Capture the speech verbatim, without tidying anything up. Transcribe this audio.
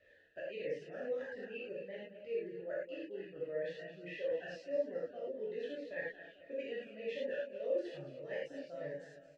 Uh, it is fun to meet with men daily who are equally perverse and who show a still more palpable disrespect for the information that flows from the lights of science.